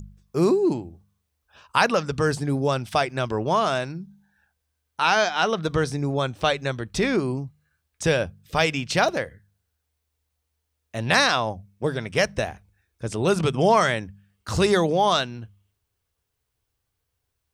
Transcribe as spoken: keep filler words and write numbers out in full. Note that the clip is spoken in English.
Ooh. I'd love the person who won fight number one. I, I love the person who won fight number two to fight each other. And now we're going to get that because Elizabeth Warren clear one